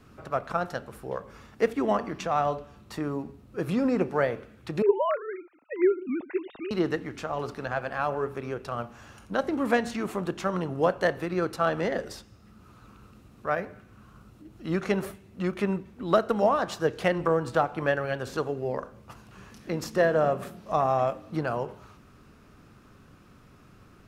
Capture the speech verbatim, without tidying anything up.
about content before. If you want your child to, if you need a break to do that your child is going to have an hour of video time, nothing prevents you from determining what that video time is, right? You can, you can let them watch the Ken Burns documentary on the Civil War instead of, uh, you know,